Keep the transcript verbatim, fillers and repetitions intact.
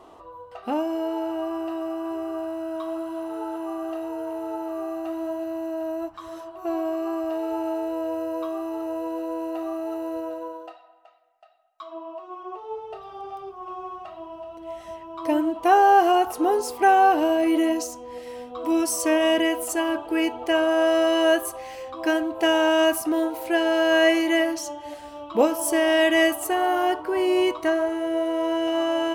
Cantat's mons fraides, vos eretz aquitats. Cantat's mons fraides, vos eretz aquitats.